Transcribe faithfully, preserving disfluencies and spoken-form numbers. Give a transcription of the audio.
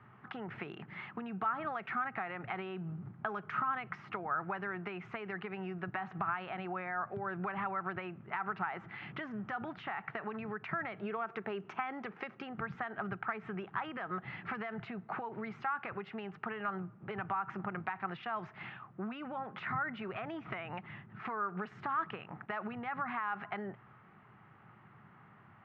fee. When you buy an electronic item at a electronics store, whether they say they're giving you the best buy anywhere or what, however they advertise, just double check that when you return it, you don't have to pay ten to fifteen percent of the price of the item for them to, quote, restock it, which means put it on in a box and put it back on the shelves. We won't charge you anything for restocking. That we never have, and